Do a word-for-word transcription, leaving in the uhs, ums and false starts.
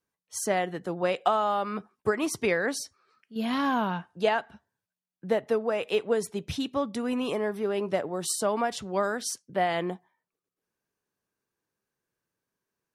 said that the way, um, Britney Spears. Yeah. Yep. That the way it was the people doing the interviewing that were so much worse than